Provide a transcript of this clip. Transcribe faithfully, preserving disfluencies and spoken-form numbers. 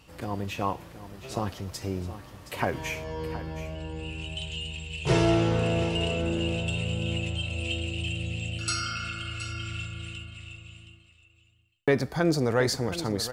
Garmin Sharp Cycling Team coach. It depends on the race how much time we spend.